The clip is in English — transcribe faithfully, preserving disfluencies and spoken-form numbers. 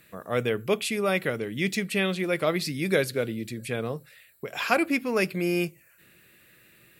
Or are there books you like? Are there YouTube channels you like? Obviously, you guys got a YouTube channel. How do people like me